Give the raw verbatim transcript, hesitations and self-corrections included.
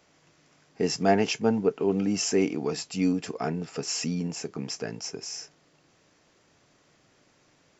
his management would only say it was due to unforeseen circumstances